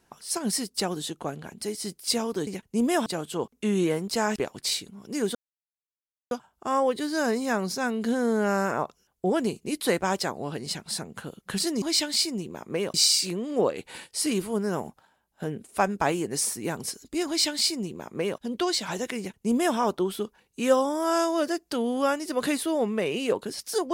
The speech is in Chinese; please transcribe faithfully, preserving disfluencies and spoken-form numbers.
上一次教的是观感，这一次教的你没有叫做语言加表情。例如说啊，我就是很想上课啊。我问你，你嘴巴讲我很想上课，可是你会相信你吗？没有，行为是一副那种很翻白眼的死样子，别人会相信你吗？没有。很多小孩在跟你讲，你没有好好读书。有啊，我有在读啊，你怎么可以说我没有？可是这